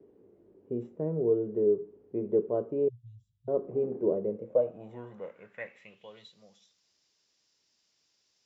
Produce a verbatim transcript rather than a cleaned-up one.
His time will the with the party helped him to identify issues that affect Singaporeans most.